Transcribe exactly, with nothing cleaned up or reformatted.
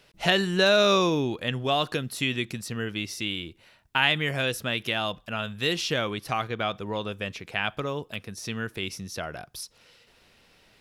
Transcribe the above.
Hello, and welcome to the Consumer V C. I'm your host, Mike Gelb, and on this show, we talk about the world of venture capital and consumer-facing startups.